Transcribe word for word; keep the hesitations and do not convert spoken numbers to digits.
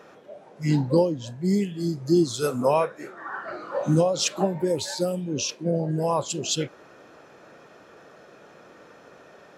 Em dois mil e dezenove, nós conversamos com o nosso secretário